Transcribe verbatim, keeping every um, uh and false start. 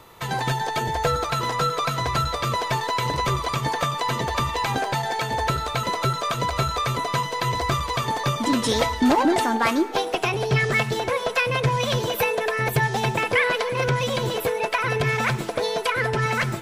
DJ Monu संबानी